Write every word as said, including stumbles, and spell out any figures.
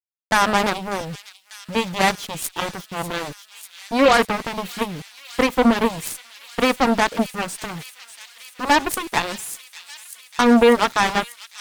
Tama na yun. The judge is out of your mind. You are totally free. Free from Maris. Free from that imposter. Malabas ang taas. Ang buong akala